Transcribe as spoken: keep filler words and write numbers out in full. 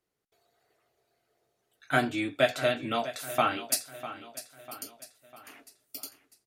And you better not fight.